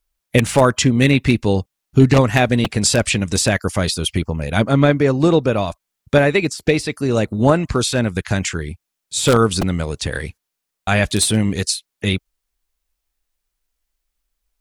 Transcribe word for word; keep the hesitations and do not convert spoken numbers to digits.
and far too many people who don't have any conception of the sacrifice those people made. I, I might be a little bit off, but I think it's basically like one percent of the country serves in the military. I have to assume it's a